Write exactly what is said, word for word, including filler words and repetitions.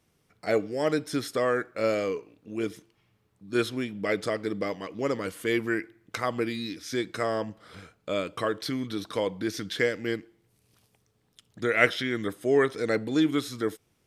I wanted to start uh, with this week by talking about my, one of my favorite comedy sitcom uh, cartoons. Is called Disenchantment. They're actually in their fourth, and I believe this is their